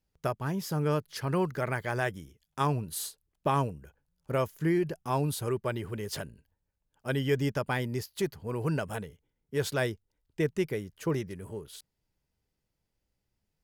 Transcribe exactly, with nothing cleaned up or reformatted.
तपाईँसँग छनोट गर्नाका लागि अउन्स, पाउन्ड र फ्लुइड अउन्सहरू पनि हुनेछन्, अनि यदि तपाईँ निश्चित हुनुहुन्न भने यसलाई त्यत्तिकै छोडिदिनुहोस्।